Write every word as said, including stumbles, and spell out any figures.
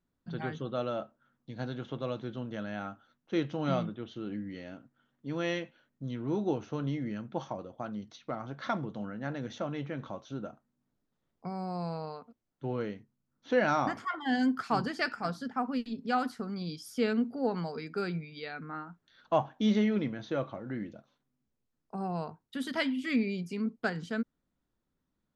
这就说到了，你看这就说到了最重点了呀，最重要的嗯就是语言，因为你如果说你语言不好的话，你基本上是看不懂人家那个校内卷考试的。哦，对，虽然啊，那他们考嗯，这些考试，他会要求你先过某一个语言吗？哦，E J U 里面是要考日语的。哦，就是他日语已经本身